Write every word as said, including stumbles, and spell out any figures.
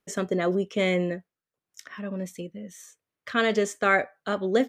something that we can, how do I want to say this? Kind of just start uplifting